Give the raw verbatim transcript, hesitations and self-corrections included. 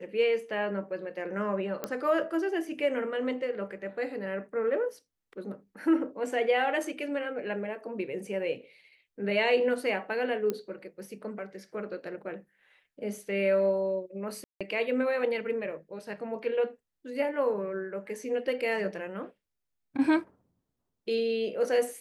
de fiesta, no puedes meter al novio, o sea, co cosas así que normalmente lo que te puede generar problemas, pues no. O sea, ya ahora sí que es mera la mera convivencia de de, ay, no sé, apaga la luz, porque, pues, sí compartes cuarto tal cual. Este, o no sé, que, ay, yo me voy a bañar primero. O sea, como que lo pues ya lo lo que sí no te queda de otra, ¿no? Ujú. Y, o sea, es